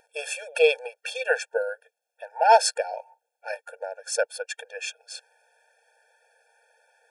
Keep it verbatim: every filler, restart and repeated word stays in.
If you gave me Petersburg and Moscow, I could not accept such conditions.